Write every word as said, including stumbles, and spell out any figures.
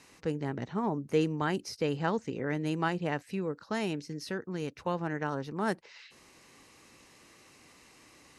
helping them at home, they might stay healthier and they might have fewer claims. And certainly at twelve hundred dollars a month,